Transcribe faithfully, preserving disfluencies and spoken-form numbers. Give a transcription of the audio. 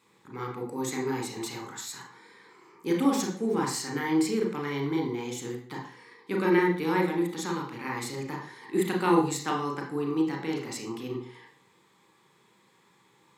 maapukuisen naisen seurassa. Ja tuossa kuvassa näin sirpaleen menneisyyttä, joka näytti aivan yhtä salaperäiseltä, yhtä kauhistavalta kuin mitä pelkäsinkin.